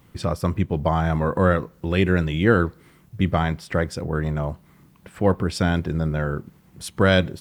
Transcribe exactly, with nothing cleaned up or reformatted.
We saw some people buy them or, or later in the year be buying strikes that were, you know, four percent and then their spread